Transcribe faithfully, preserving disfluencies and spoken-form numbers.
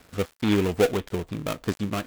the feel of what we're talking about, because you might